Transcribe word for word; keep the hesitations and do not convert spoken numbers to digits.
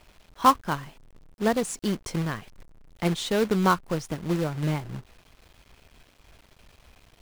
Hawkeye, let us eat tonight, and show the Maquas that we are men."